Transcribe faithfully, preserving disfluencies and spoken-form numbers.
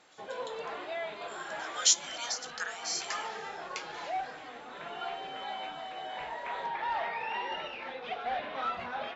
Домашний арест, вторая серия.